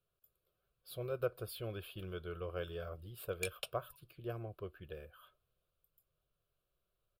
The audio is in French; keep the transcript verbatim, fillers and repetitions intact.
Son adaptation des films de Laurel et Hardy s'avère particulièrement populaire.